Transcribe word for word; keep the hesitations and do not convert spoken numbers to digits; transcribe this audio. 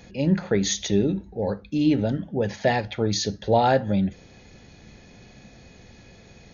increase to or even with factory supplied reinforcements.